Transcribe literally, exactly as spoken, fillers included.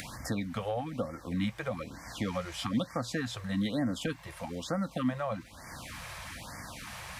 Til Gravdal og Nipedal kjører du samme trasé som linje sytten fra Åsane terminal.